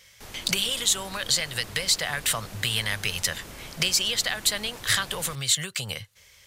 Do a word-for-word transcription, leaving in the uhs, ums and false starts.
De hele zomer zenden we het beste uit van B N R Beter. Deze eerste uitzending gaat over mislukkingen.